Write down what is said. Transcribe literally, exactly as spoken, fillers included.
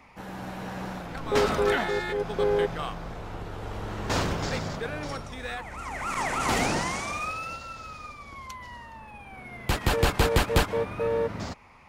Come on, able to pick up. Hey, did anyone see that?